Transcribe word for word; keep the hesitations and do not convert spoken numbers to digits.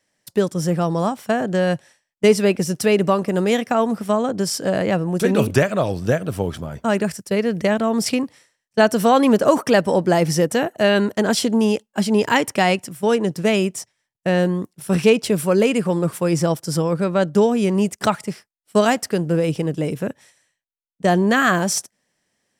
speelt er zich allemaal af. Hè? De, deze week is de tweede bank in Amerika omgevallen. Dus uh, ja, we moeten tweede niet... of derde al? Derde volgens mij. Oh, ik dacht de tweede, de derde al misschien. Laten we vooral niet met oogkleppen op blijven zitten. Um, en als je, niet, als je niet uitkijkt, voor je het weet, um, vergeet je volledig om nog voor jezelf te zorgen, waardoor je niet krachtig vooruit kunt bewegen in het leven. Daarnaast